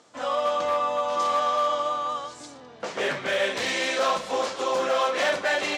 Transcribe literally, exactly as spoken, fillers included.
Bienvenido futuro, bienvenido.